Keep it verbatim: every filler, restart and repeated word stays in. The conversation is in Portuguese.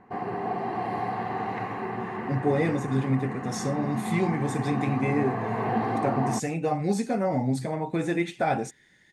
Um poema, você precisa de uma interpretação. Um filme, você precisa entender o que está acontecendo. A música, não. A música é uma coisa hereditária.